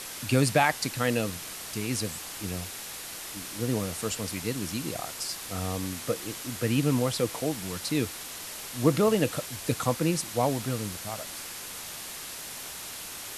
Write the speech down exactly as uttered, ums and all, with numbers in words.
goes back to kind of days of, you know, really one of the first ones we did was Eliox, um, but it, but even more so Cold War too. We're building a, the companies while we're building the products.